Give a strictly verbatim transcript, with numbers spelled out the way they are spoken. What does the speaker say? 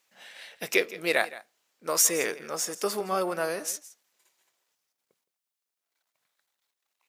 Es que, mira, no sé, no sé, ¿tú has fumado alguna vez?